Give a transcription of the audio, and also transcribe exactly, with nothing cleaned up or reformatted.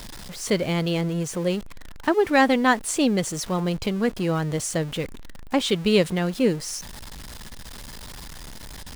said Annie uneasily. "I would rather not see Missus Wilmington with you on this subject. I should be of no use."